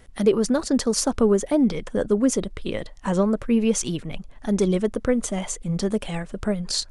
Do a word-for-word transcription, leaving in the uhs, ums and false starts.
and it was not until supper was ended that the wizard appeared, as on the previous evening, and delivered the princess into the care of the prince.